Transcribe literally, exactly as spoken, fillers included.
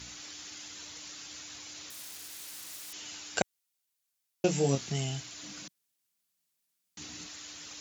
животные